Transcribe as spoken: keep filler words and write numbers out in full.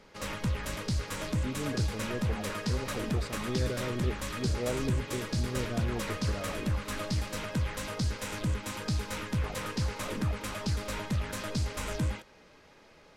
Steven respondió con una sonrisa muy agradable y realmente no era algo que esperaba yo.